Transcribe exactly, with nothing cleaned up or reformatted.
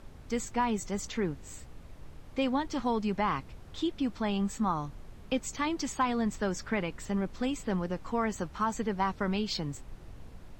disguised as truths. They want to hold you back, keep you playing small. It's time to silence those critics and replace them with a chorus of positive affirmations.